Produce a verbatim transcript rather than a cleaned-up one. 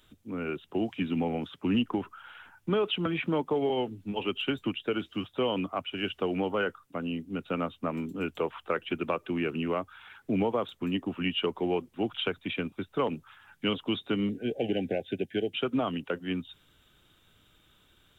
spółki z umową wspólników. My otrzymaliśmy około może trzysta czterysta stron, a przecież ta umowa, jak pani mecenas nam to w trakcie debaty ujawniła, umowa wspólników liczy około dwa do trzech tysięcy stron. W związku z tym ogrom pracy dopiero przed nami, tak więc